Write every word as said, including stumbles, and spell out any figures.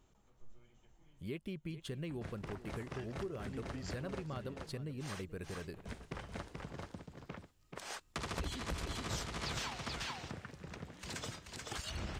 ATP Chennai open போட்டிகள் ஒவ்வொரு ஆண்டும் ஜனவரி மாதம் சென்னையில் நடைபெறுகிறது.